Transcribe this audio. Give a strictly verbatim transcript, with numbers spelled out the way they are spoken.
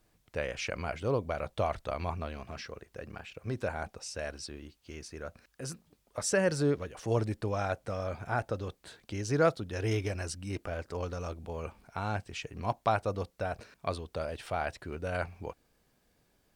teljesen más dolog, bár a tartalma nagyon hasonlít egymásra. Mi tehát a szerzői kézirat? Ez a szerző vagy a fordító által átadott kézirat, ugye régen ez gépelt oldalakból át, és egy mappát adott át, azóta egy fájlt küld el.